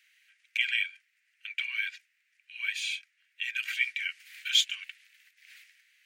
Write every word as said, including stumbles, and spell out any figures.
Gilydd, yn doedd, oes, un o'ch ffrindiau, ystod.